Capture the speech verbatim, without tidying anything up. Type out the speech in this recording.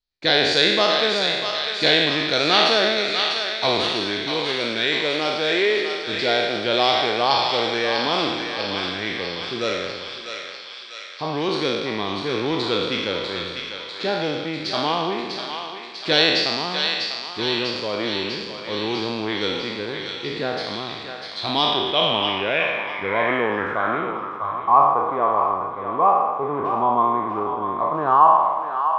क्या ये सही बात कह रहा है? क्या ये मुझे करना चाहिए? अब उसको देखो कि अगर नहीं करना चाहिए तो चाहे तो जला के राख कर दे मन, और मैं नहीं करूँगा, सुधर गया। हम रोज गलती मानते हैं, रोज गलती करते हैं। क्या गलती क्षमा हुई? क्या ये क्षमा? रोज हम सॉरी बोले और रोज हम वही गलती करें, ये क्या क्षमा? क्षमा तो तब मांगी जाए जब आप लोग निशानी आज तक की आवाज़ करूँगा तो तुम्हें क्षमा मांगने की जरूरत नहीं, अपने आप